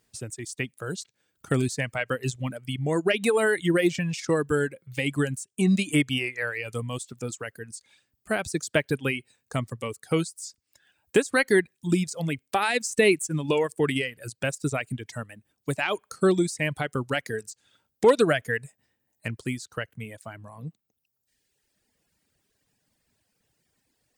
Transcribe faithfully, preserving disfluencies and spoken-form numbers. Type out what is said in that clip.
Sensei State First, curlew sandpiper is one of the more regular Eurasian shorebird vagrants in the A B A area, though most of those records, perhaps expectedly, come from both coasts. This record leaves only five states in the lower forty-eight, as best as I can determine, without curlew sandpiper records. For the record, and please correct me if I'm wrong,